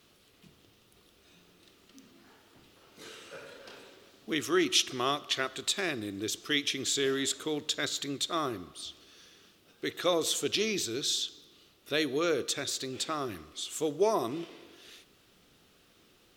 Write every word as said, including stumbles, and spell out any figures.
We've reached Mark chapter ten in this preaching series called Testing Times, because for Jesus, they were testing times. For one,